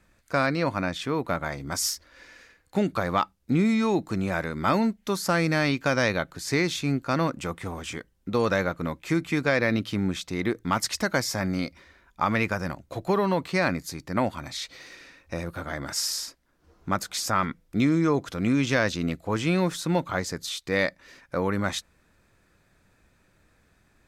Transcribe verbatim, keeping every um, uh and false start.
カーにお話を伺います。今回はニューヨークにあるマウントサイナイ医科大学精神科の助教授、同大学の救急外来に勤務している松木隆さんにアメリカでの心のケアについてのお話、えー、伺います。松木さん、ニューヨークとニュージャージーに個人オフィスも開設しておりまして、